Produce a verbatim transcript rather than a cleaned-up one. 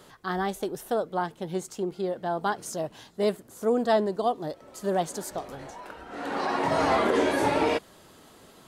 And I think with Philip Black and his team here at Bell Baxter, they've thrown down the gauntlet to the rest of Scotland.